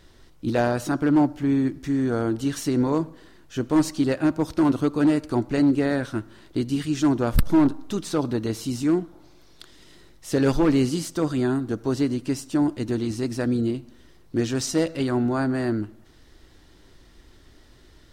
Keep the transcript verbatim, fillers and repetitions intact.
Il a simplement pu, pu euh, dire ces mots. Je pense qu'il est important de reconnaître qu'en pleine guerre, les dirigeants doivent prendre toutes sortes de décisions. C'est le rôle des historiens de poser des questions et de les examiner, mais je sais, ayant moi-même